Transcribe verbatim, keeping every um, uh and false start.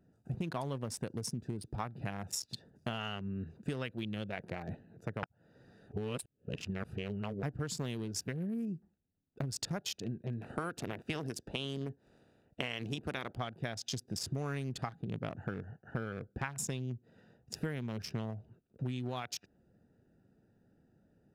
I think all of us that listen to his podcast um, feel like we know that guy. It's like a, what? I personally was very, I was touched and, and hurt, and I feel his pain. And he put out a podcast just this morning talking about her, her passing. It's very emotional. We watched